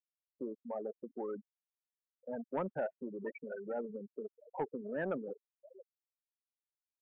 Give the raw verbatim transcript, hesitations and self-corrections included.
to my list of words, and one passed through the dictionary rather than sort of poking randomly.